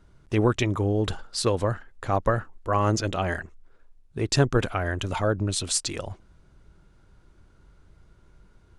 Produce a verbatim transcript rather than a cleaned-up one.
They worked in gold, silver, copper, bronze, and iron. They tempered iron to the hardness of steel.